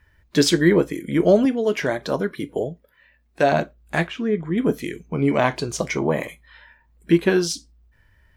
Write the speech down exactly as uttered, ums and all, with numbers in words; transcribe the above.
disagree with you. You only will attract other people that actually agree with you when you act in such a way. Because